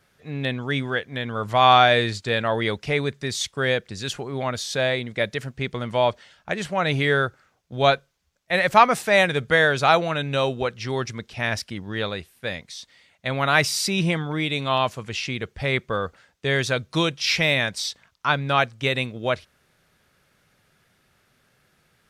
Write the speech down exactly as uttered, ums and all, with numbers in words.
and rewritten and revised, and are we okay with this script? Is this what we want to say? And you've got different people involved. I just want to hear what, and if I'm a fan of the Bears, I want to know what George McCaskey really thinks. And when I see him reading off of a sheet of paper, there's a good chance I'm not getting what